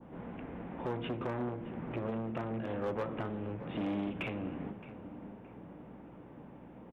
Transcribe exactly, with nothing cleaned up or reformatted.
Ho Chi Kong, Gwen Tan and Robert Tan Jee Keng.